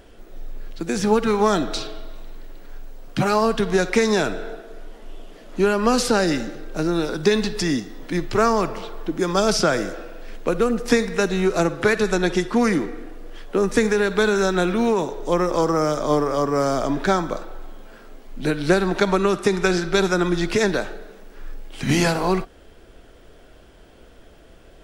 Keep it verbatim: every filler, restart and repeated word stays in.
So this is what we want. Proud to be a Kenyan. You're a Maasai as an identity. Be proud to be a Maasai. But don't think that you are better than a Kikuyu. Don't think that you're better than a Luo or, or, or, or a Mkamba. Let, let Mkamba not think that he's better than a Mijikenda. We are all